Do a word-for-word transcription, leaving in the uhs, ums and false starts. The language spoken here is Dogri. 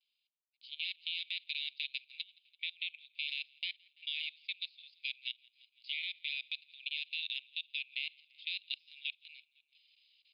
जिया जिया मैं कराचा करना मैं अपने रूह के रास्ते मायूब से महसूस करना जेड़ा व्यापक दुनिया का अनुभव करने शायद असमर्थ है।